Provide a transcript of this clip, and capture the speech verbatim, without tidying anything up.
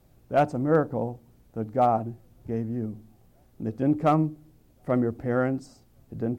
That's a miracle that God gave you. And it didn't come from your parents. It didn't